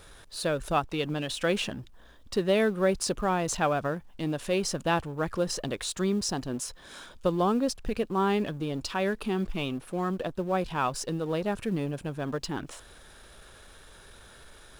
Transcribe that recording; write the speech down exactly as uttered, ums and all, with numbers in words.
So thought the administration. To their great surprise, however, in the face of that reckless and extreme sentence, the longest picket line of the entire campaign formed at the White House in the late afternoon of November tenth.